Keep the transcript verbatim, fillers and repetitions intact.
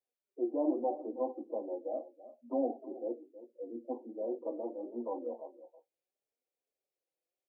également présente au Canada, dont au Québec, elle est considérée comme invasive en Europe.